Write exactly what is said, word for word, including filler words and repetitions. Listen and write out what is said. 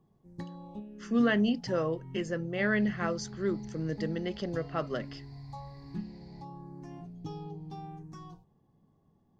Fulanito is a Marin house group from the Dominican Republic.